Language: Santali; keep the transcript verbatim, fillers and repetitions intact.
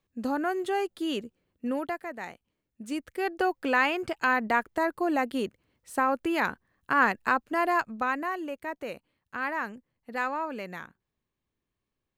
ᱫᱷᱚᱱᱚᱱᱡᱚᱭ ᱠᱤᱨ ᱱᱳᱴ ᱟᱠᱟᱫᱟᱭ, ᱡᱤᱛᱠᱟᱹᱨ ᱫᱚ ᱠᱞᱟᱭᱮᱱᱴ ᱟᱨ ᱰᱟᱠᱛᱟᱨ ᱠᱚ ᱞᱟᱹᱜᱤᱫ ᱥᱟᱣᱛᱤᱭᱟᱹ ᱟᱨ ᱟᱯᱱᱟᱨᱟᱜ ᱵᱟᱱᱟᱨ ᱞᱮᱠᱟᱛᱮ ᱟᱲᱟᱝ ᱨᱟᱣᱟᱣ ᱞᱮᱱᱟ ᱾